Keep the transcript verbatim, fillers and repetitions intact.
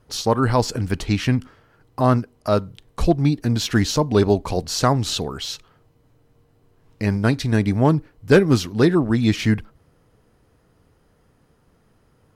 Slaughterhouse Invitation on a cold meat industry sublabel called Sound Source. In nineteen ninety-one, then it was later reissued